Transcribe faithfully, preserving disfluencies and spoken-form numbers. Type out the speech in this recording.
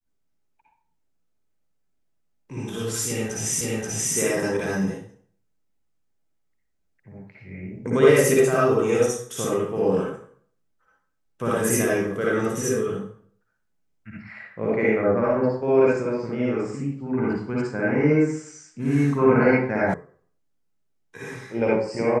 Yo siento, siento, siento grande. Ok. Voy a decir Estados Unidos solo por, por decir algo, pero no estoy seguro. Ok, nos vamos por Estados Unidos y tu respuesta es incorrecta. La opción